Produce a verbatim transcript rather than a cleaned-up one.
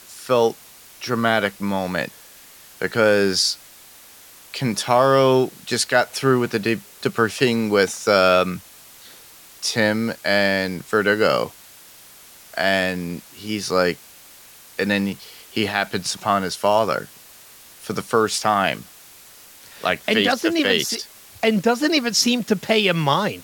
heartfelt, dramatic moment because Kentaro just got through with the de- debriefing with um, Tim and Vertigo, and he's like, and then he, he happens upon his father for the first time, like face and doesn't to even face. Se- and doesn't even seem to pay him mind.